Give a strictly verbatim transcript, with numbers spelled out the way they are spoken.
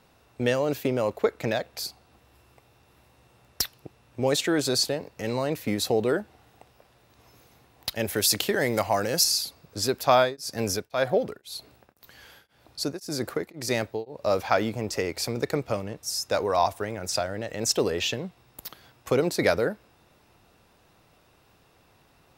male and female quick connect, moisture resistant inline fuse holder, and for securing the harness, zip ties and zip tie holders. So this is a quick example of how you can take some of the components that we're offering on Sirenet installation, put them together,